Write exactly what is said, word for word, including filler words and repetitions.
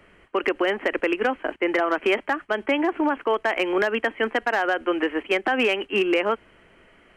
porque pueden ser peligrosas. ¿Tendrá una fiesta? Mantenga a su mascota en una habitación separada donde se sienta bien y lejos